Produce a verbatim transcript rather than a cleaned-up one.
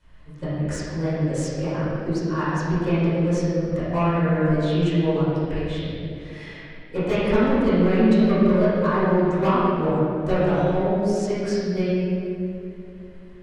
That explained the scout, whose eyes began to glisten with the ardor of his usual occupation. If they come within range of a bullet, I will drop one, though the whole six million